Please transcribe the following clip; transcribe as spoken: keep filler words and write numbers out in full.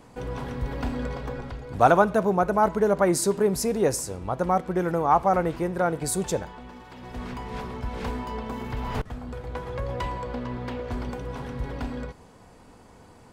బలవంతపు మత మార్పిడులపై supreme serious, మత మార్పిడులను ఆపాలని కేంద్రానికి సూచన.